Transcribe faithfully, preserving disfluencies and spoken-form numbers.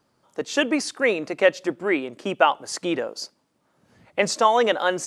that should be screened to catch debris and keep out mosquitoes. Installing an unseen